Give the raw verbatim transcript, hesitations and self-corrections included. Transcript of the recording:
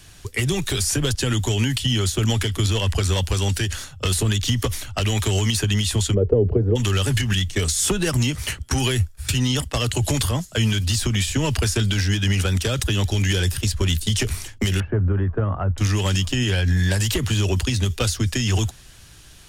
Et donc Sébastien Lecornu qui, seulement quelques heures après avoir présenté son équipe, a donc remis sa démission ce matin au président de la République. Ce dernier pourrait finir par être contraint à une dissolution après celle de juillet deux mille vingt-quatre ayant conduit à la crise politique. Mais le chef de l'État a toujours indiqué, et a indiqué à plusieurs reprises ne pas souhaiter y recourir.